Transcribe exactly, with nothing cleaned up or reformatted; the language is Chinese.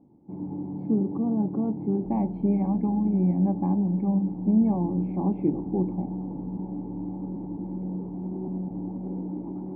此歌的歌词在其两种语言的版本中仅有少许的不同。